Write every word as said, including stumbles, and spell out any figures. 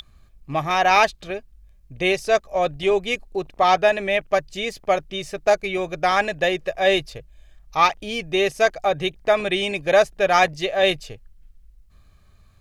महाराष्ट्र, देशक औद्योगिक उत्पादनमे पच्चीस प्रतिशतक योगदान दैत अछि आ ई देशक अधिकतम ऋणग्रस्त राज्य अछि।